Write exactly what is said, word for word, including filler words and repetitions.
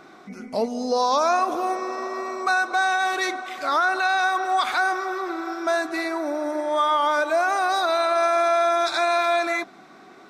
اللهم بارك على محمد وعلى